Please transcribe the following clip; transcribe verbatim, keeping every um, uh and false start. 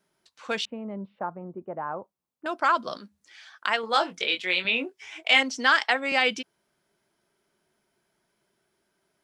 pushing and shoving to get out? No problem. I love daydreaming, and not every idea